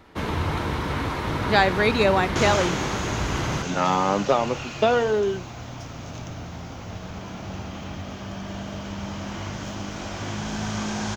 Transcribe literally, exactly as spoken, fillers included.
Jive Radio, I'm Kelly. Nah, I'm Thomas the Third.